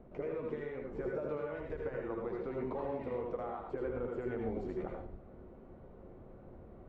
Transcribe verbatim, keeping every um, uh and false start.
Credo che sia stato veramente bello questo incontro tra celebrazione e musica.